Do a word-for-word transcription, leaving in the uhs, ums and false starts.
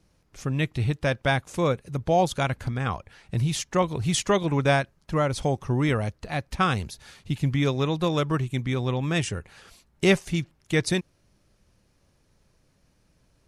for Nick to hit that back foot, the ball's got to come out. And he struggled he struggled with that throughout his whole career at at times. He can be a little deliberate, he can be a little measured. If he gets in